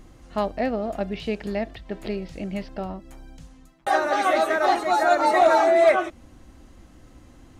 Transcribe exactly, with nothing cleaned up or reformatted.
However, Abhishek left the place in his car.